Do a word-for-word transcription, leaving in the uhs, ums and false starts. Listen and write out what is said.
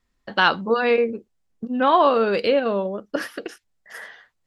That boy, no, ew.